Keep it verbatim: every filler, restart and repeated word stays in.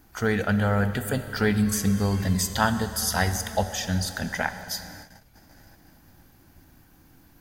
trade under a different trading symbol than standard-sized options contracts.